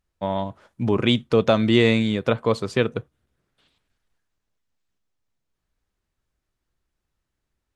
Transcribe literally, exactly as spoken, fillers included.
como burrito también y otras cosas, ¿cierto?